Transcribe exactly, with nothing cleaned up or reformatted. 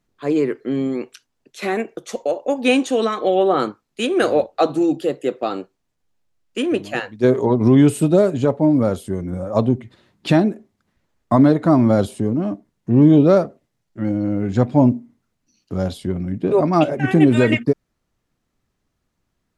Hayır, ımm, Ken ço o o genç olan oğlan, değil mi? O Hadouken yapan. Değil mi Tamam. Ken? Bir de o Ryu'su da Japon versiyonu. Adı Ken Amerikan versiyonu. Ryu da e, Japon versiyonuydu. Yok, Ama bir bütün tane böyle özellikle